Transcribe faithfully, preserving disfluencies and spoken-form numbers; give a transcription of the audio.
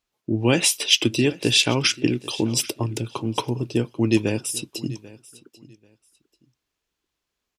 West studierte Schauspielkunst an der Concordia University.